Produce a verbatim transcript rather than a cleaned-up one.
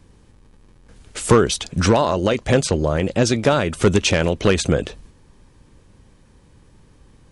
First, draw a light pencil line as a guide for the channel placement.